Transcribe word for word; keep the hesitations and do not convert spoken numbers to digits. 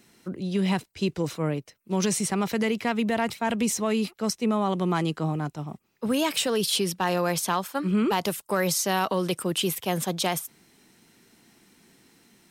you have people for it. Môže si sama Federica vyberať farby svojich kostýmov alebo má niekoho na toho? We actually choose by ourselves, mm-hmm. but of course uh, all the coaches can suggest